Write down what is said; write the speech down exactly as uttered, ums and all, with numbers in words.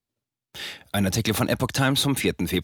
Ein Artikel von Epoch Times vom vierten Februar.